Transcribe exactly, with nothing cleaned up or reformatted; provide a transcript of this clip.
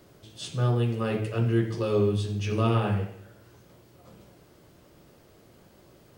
smelling like underclothes in July.